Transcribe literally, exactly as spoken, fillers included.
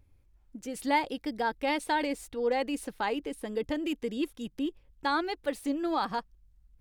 जिसलै इक गाह्कै साढ़े स्टोरै दी सफाई ते संगठन दी तरीफ कीती तां में परसिन्न होआ हा।